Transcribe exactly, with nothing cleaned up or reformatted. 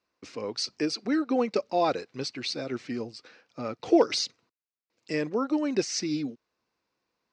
folks, is we're going to audit Mister Satterfield's uh, course. And we're going to see